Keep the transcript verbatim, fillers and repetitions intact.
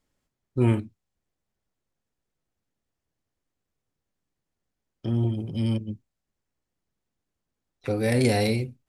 Ừ. Ừ. Ừ. Trời ghê vậy.